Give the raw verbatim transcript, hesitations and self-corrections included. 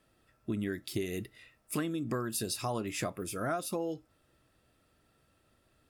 when you're a kid. Flaming Bird says holiday shoppers are asshole.